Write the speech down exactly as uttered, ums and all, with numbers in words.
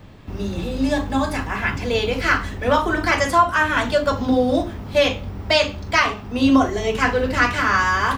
มีให้เลือกนอกจากอาหารทะเลด้วยค่ะไม่ว่าคุณลูกค้าจะชอบอาหารเกี่ยวกับหมูเห็ดเป็ดไก่มีหมดเลยค่ะคุณลูกค้าค่ะ